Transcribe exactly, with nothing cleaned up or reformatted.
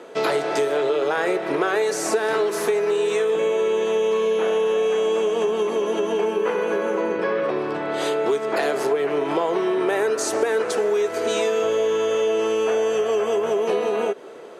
I delight myself in you. With every moment spent with you.